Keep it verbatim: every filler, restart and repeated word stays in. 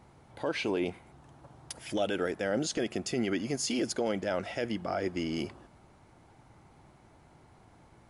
partially flooded right there. I'm just going to continue, but you can see it's going down heavy by the